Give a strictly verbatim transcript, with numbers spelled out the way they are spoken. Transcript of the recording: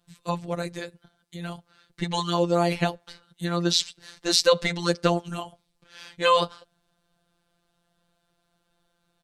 of what I did. You know, people know that I helped. You know, there's, there's still people that don't know. You know,